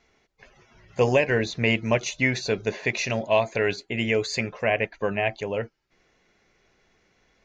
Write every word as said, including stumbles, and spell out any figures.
The letters made much use of the fictional author's idiosyncratic vernacular.